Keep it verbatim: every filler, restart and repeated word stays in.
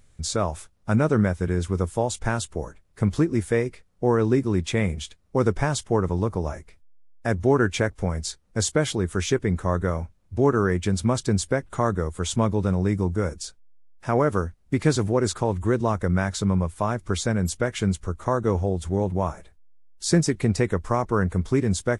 Self. Another method is with a false passport, completely fake, or illegally changed, or the passport of a lookalike. At border checkpoints, especially for shipping cargo, border agents must inspect cargo for smuggled and illegal goods. However, because of what is called gridlock, a maximum of five percent inspections per cargo holds worldwide. Since it can take a proper and complete inspection